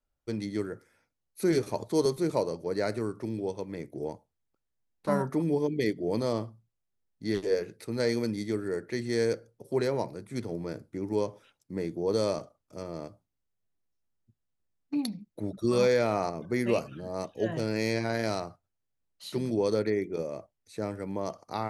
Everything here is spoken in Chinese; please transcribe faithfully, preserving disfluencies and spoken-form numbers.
问题就是最好做的最好的国家就是中国和美国，但是哦，中国和美国呢，也存在一个问题，就是这些互联网的巨头们，比如说美国的呃嗯，谷歌呃，呀、微微软呐、对，OpenAI 呀，中是的，国的这个像什么阿